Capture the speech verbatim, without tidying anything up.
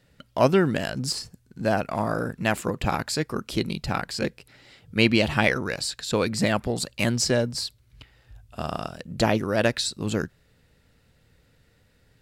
other meds that are nephrotoxic or kidney toxic may be at higher risk. So examples, N SAIDs, uh, diuretics, those are